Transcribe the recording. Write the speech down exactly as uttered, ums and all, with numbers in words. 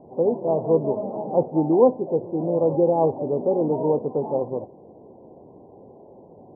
Tai, ką aš žadu, aš viliuosi, kad Seime yra geriausia vieta realizuoti tai, ką aš žadu.